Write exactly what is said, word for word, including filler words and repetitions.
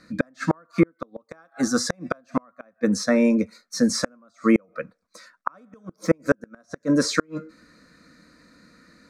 benchmark here to look at is the same benchmark I've been saying since cinemas reopened. I don't think the domestic industry